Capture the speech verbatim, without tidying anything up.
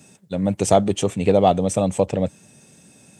لما انت ساعات بتشوفني كده بعد مثلا فتره